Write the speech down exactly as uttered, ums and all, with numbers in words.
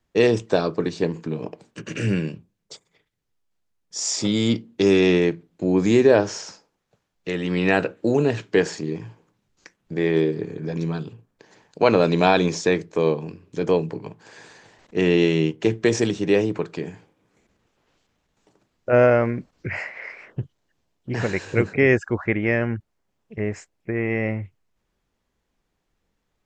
Esta, por ejemplo, si eh, pudieras eliminar una especie de, de animal, bueno, de animal, insecto, de todo un poco, eh, ¿qué especie elegirías y por qué? Am, híjole, creo que escogería este,